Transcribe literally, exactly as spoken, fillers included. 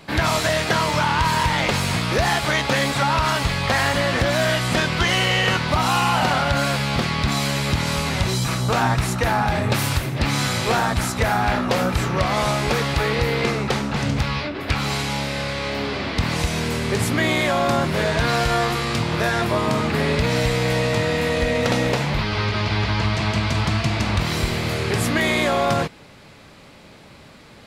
No, there's no right, everything's wrong, and it hurts to be apart. Black sky, black sky, what's wrong with me? It's me or them, them or me. It's me or